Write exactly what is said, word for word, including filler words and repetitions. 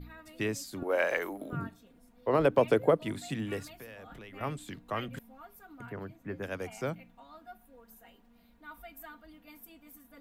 fils ou, euh, ou vraiment n'importe quoi. Puis aussi l'aspect playground, c'est quand même plus qui ont eu du plaisir avec ça.